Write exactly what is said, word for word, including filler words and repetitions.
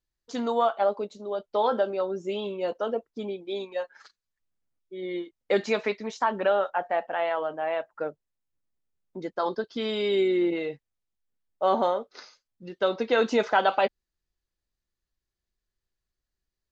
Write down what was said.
continua, ela continua toda miãozinha, toda pequenininha. E eu tinha feito um Instagram até pra ela na época. De tanto que... Aham. Uhum. De tanto que eu tinha ficado apaixonada.